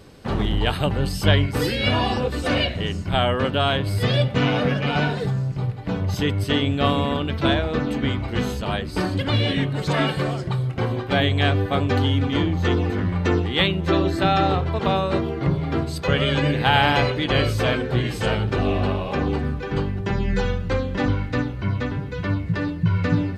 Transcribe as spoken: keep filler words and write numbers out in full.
We are the saints, we are the saints. In paradise, in paradise. Sitting on a cloud to be precise, to be precise. Playing our funky music, the angels up above, spreading happiness and peace and love.